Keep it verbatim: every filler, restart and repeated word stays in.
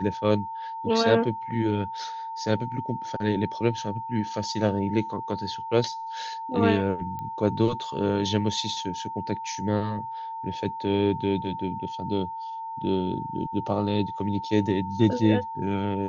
téléphone. Donc c'est un Ouais. peu plus, euh, c'est un peu plus, compl- enfin les, les problèmes sont un peu plus faciles à régler quand, quand tu es sur place. Et Ouais. euh, quoi d'autre? Euh, j'aime aussi ce, ce contact humain, le fait euh, de, de, de, de, enfin, de, de, de, de parler, de communiquer, d'aider, d'aider, Ouais.